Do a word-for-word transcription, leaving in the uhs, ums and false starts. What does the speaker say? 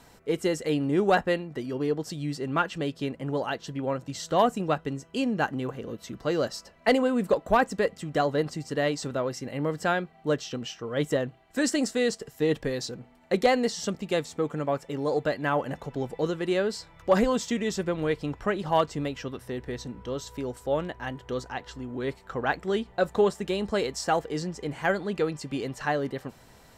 It is a new weapon that you'll be able to use in matchmaking and will actually be one of the starting weapons in that new Halo two playlist. Anyway, we've got quite a bit to delve into today, so without wasting any more time, let's jump straight in. First things first, third person. Again, this is something I've spoken about a little bit now in a couple of other videos, but Halo Studios have been working pretty hard to make sure that third person does feel fun and does actually work correctly. Of course, the gameplay itself isn't inherently going to be entirely different